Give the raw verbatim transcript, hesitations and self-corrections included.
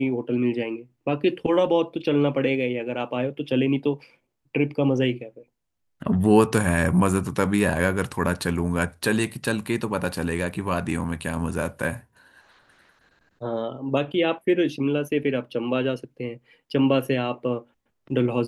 ही hotel मिल जाएंगे। बाकी थोड़ा बहुत तो चलना पड़ेगा ही, अगर आप आए हो तो चले, नहीं तो ट्रिप का मजा ही क्या फिर। वो तो है, मजा तो तभी आएगा अगर थोड़ा चलूंगा, चले कि चल के ही तो पता चलेगा कि वादियों में क्या मजा आता है। हाँ बाकी आप फिर शिमला से फिर आप चंबा जा सकते हैं। चंबा से आप डलहौजी